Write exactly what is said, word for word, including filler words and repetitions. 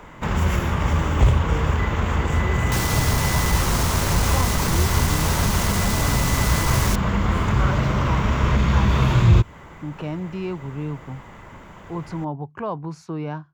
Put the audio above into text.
nke ndị egwuregwu, otu maọbụ klọb so ya